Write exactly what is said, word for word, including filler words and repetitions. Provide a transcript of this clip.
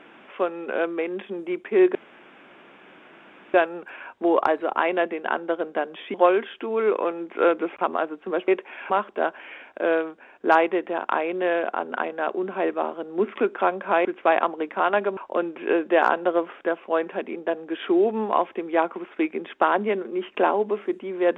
von äh, Menschen, die pilgern, wo also einer den anderen dann schiebt, Rollstuhl, und äh, das haben also zum Beispiel gemacht, da äh, leidet der eine an einer unheilbaren Muskelkrankheit, zwei Amerikaner gemacht, und äh, der andere, der Freund, hat ihn dann geschoben auf dem Jakobsweg in Spanien, und ich glaube, für die wäre